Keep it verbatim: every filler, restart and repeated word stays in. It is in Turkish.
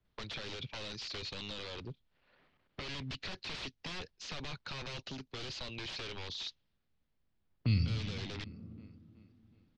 çayları falan istiyorsa onlar vardır. Böyle birkaç çeşitte sabah kahvaltılık böyle sandviçlerim olsun. Hmm. Öyle öyle bir